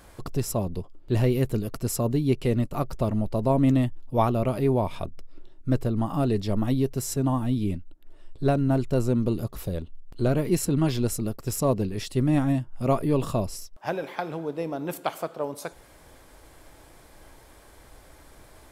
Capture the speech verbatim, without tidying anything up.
اقتصاده. الهيئات الاقتصادية كانت أكثر متضامنة وعلى رأي واحد، مثل ما قالت جمعية الصناعيين: لن نلتزم بالإقفال. لرئيس المجلس الاقتصادي الاجتماعي رأيه الخاص: هل الحل هو دايما نفتح فترة ونسكر؟